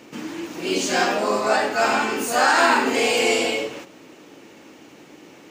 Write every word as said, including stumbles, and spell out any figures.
We shall overcome someday.